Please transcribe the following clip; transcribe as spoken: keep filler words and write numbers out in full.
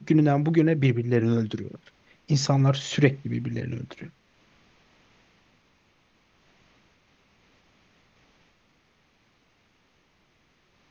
gününden bugüne birbirlerini öldürüyorlar. İnsanlar sürekli birbirlerini öldürüyor.